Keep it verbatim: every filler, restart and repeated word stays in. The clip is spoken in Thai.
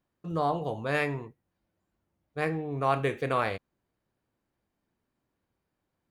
รุ่นน้องผมแม่ง แม่งนอนดึกไปหน่อย